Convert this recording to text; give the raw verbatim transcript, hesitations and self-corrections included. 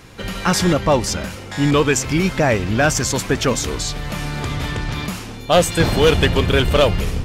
Haz una pausa y no des clic a enlaces sospechosos. Hazte fuerte contra el fraude.